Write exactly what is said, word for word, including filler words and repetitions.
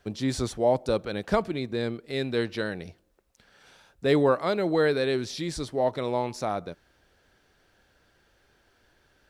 when Jesus walked up and accompanied them in their journey. They were unaware that it was Jesus walking alongside them.